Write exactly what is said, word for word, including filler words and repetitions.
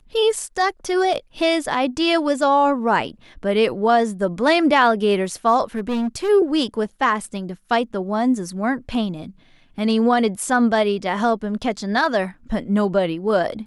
He stuck to it. His idea was all right, but it was the blamed alligator's fault for being too weak with fasting to fight the ones as weren't painted. And he wanted somebody to help him catch another, but nobody would.